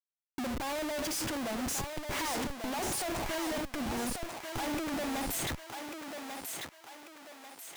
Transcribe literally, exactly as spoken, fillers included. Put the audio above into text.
The biology students have lots of homework to do until the next